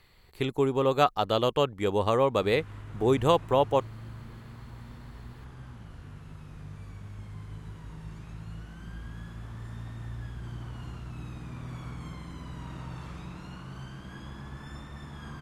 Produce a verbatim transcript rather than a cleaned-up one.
দাখিল কৰিব লগা আদালতত ব্যৱহাৰৰ বাবে বৈধ প্ৰ-পত্ৰ